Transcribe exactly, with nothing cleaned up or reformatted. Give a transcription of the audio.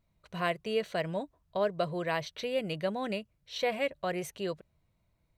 भारतीय फर्मों और बहुराष्ट्रीय निगमों ने शहर और इसकी उप